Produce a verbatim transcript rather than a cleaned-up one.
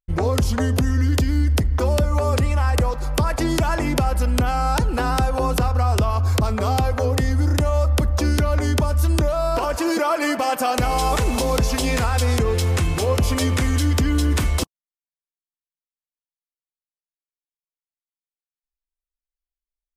Больше не прилетит, никто его не найдет. Потеряли пацана, она его забрала. Она его не вернет, потеряли пацана. Потеряли пацана, больше не наберет, больше не прилетит.